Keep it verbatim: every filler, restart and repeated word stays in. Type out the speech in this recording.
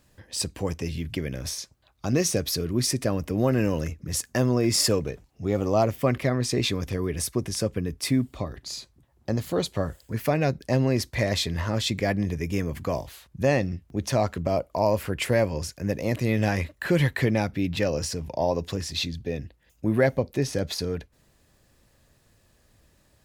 support that you've given us. On this episode, we sit down with the one and only Miss Emily Sobit. We have a lot of fun conversation with her. We had to split this up into two parts. In the first part, we find out Emily's passion, how she got into the game of golf. Then, we talk about all of her travels and that Anthony and I could or could not be jealous of all the places she's been. We wrap up this episode